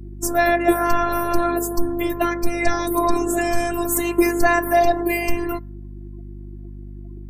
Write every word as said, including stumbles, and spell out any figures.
férias, e daqui a alguns anos, se quiser ter filho,